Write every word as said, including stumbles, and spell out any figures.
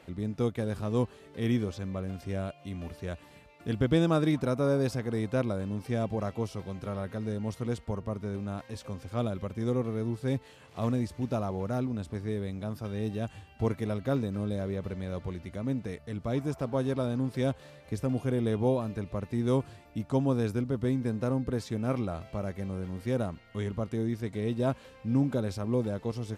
El viento que ha dejado heridos en Valencia y Murcia. El P P de Madrid trata de desacreditar la denuncia por acoso contra el alcalde de Móstoles por parte de una exconcejala. El partido lo reduce a una disputa laboral, una especie de venganza de ella, porque el alcalde no le había premiado políticamente. El País destapó ayer la denuncia que esta mujer elevó ante el partido y cómo desde el P P intentaron presionarla para que no denunciara. Hoy el partido dice que ella nunca les habló de acoso sexual